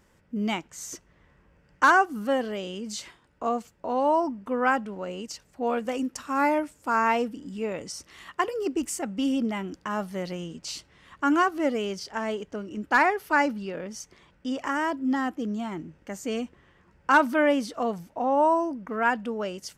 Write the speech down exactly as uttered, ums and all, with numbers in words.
Next, average of all graduates for the entire five years. Anong ibig sabihin ng average? Ang average ay itong entire five years, i-add natin yan. Kasi average of all graduates